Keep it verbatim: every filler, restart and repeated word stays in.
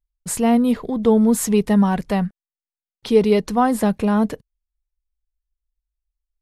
zaposlenih v domu Svete Marte. Kjer je tvoj zaklad,